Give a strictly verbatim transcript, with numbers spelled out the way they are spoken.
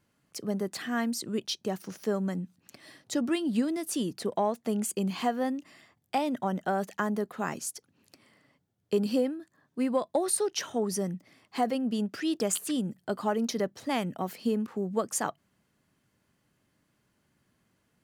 when the times reach their fulfillment, to bring unity to all things in heaven and on earth under Christ. In Him, we were also chosen, having been predestined according to the plan of Him who works out